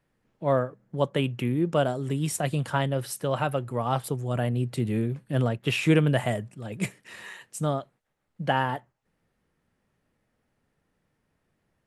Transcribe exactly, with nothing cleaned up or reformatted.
or what they do, but at least I can kind of still have a grasp of what I need to do and like just shoot them in the head. Like it's not that